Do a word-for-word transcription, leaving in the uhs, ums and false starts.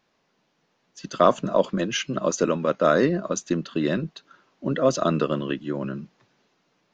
Sie trafen auch Menschen aus der Lombardei, aus dem Trient und aus anderen Regionen.